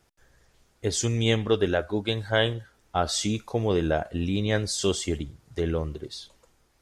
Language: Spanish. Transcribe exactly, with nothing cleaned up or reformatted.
Es un miembro de la Guggenheim así como de la Linnean Society de Londres.